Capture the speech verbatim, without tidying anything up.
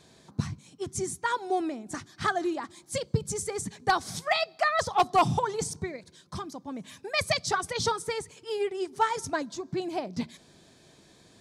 It is that moment, hallelujah. T P T says, the fragrance of the Holy Spirit comes upon me. Message translation says, he revives my drooping head.